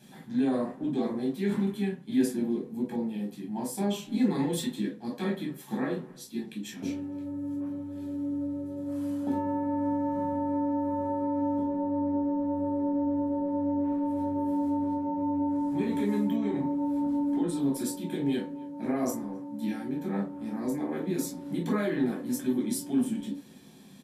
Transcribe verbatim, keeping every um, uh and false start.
для ударной техники, если вы выполняете массаж и наносите атаки в край стенки чаши. Мы рекомендуем пользоваться стиками разного диаметра и разного веса. Неправильно, если вы используете